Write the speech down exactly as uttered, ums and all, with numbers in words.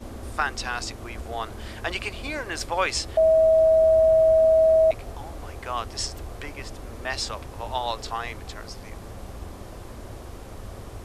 Fantastic, we've won. And you can hear in his voice, like, oh my god, this is the biggest mess up of all time in terms of the